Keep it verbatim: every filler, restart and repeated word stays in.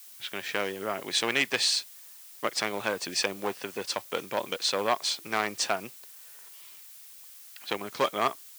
just going to show you. Right, so we need this rectangle here to be the same width of the top bit and bottom bit, so that's nine ten. So I'm going to click that,